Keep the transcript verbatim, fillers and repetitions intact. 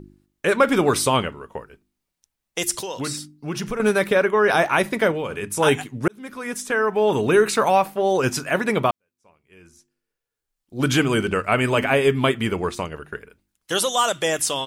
It might be the worst song ever recorded. It's close. Would, would you put it in that category? I, I think I would. It's like I, rhythmically, it's terrible. The lyrics are awful. It's everything about that song is legitimately the dirt. I mean, like I, it might be the worst song ever created. There's a lot of bad songs